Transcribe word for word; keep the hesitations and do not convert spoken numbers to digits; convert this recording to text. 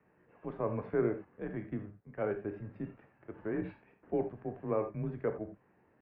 fost o atmosferă efectiv în care te-ai simțit că trăiești sportul popular, muzica populară.